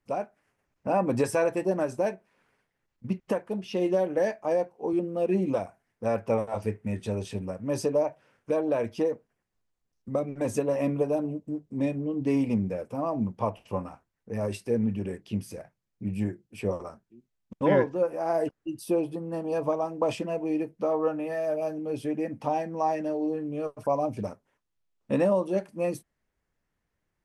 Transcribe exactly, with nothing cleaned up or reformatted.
Tamam mı? Cesaret edemezler. Bir takım şeylerle, ayak oyunlarıyla bertaraf etmeye çalışırlar. Mesela derler ki ben mesela Emre'den memnun değilim der, tamam mı, patrona veya işte müdüre, kimse gücü şey olan. Ne Evet. oldu? Ya hiç söz dinlemiyor falan, başına buyruk davranıyor, efendime söyleyeyim timeline'a uymuyor falan filan. E ne olacak? Ne